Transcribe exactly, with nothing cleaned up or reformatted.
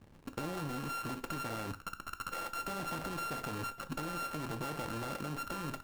All sixty-five. Five seconds. All speed is out at lightning speed.